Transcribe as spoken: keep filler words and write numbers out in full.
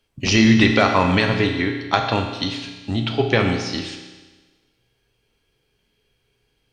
J'ai eu des parents merveilleux, attentifs, ni trop permissifs.